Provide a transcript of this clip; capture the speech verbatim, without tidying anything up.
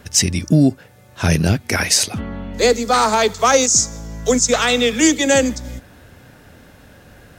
C D U Heiner Geißler. Wer die Wahrheit weiß und sie eine Lüge nennt,